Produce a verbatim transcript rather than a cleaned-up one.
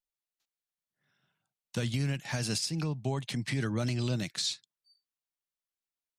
The unit has a single board computer running Linux.